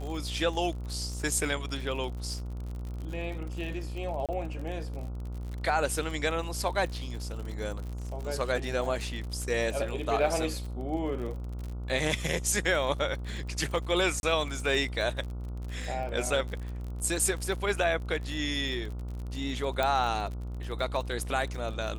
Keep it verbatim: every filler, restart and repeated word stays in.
os Geloucos. Não sei se você lembra dos Geloucos. Lembro que eles vinham aonde mesmo? Cara, se eu não me engano, era no Salgadinho, se eu não me engano. Salgadinho, no Salgadinho da Uma Chips. É, era, ele brilhava no escuro. É, esse mesmo. Que tinha uma coleção disso daí, cara. Essa época. Você foi da época de, de jogar, jogar Counter-Strike na, na,